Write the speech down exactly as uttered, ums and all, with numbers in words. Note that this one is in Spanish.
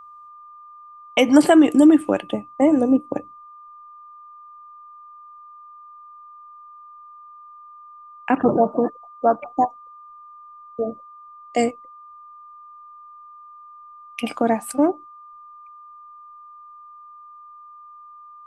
Eh, no está muy, no muy fuerte, ¿eh? No muy fuerte. Ah, pues va, pues, va, va, pues, eh, el corazón.